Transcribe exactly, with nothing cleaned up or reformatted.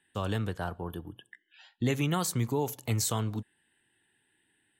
سالم به در برده بود. لویناس میگفت انسان بود